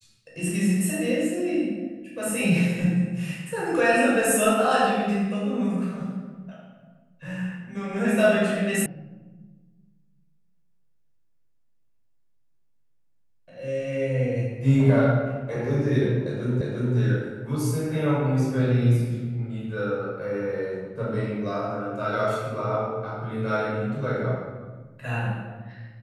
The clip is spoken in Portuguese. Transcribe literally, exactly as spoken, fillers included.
Esquisito seria se, tipo assim, você não conhece a pessoa, tá lá dividindo todo mundo com- no, no restaurante universitário. É, Sim, cara, é doideira, é doideira, é doideira. Você tem alguma experiência de comida é, também lá na Itália? Eu acho que lá a culinária é muito legal. cara.